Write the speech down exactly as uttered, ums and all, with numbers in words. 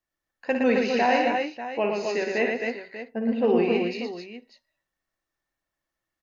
Cynhwyllau bolsiefic yn Llwyd.